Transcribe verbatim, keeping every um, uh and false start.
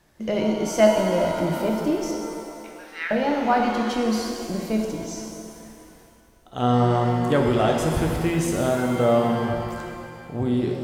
Uh, it's set in the, in the fifties? Oh yeah, why did you choose the fifties? Um, yeah, we like the fifties, and um, we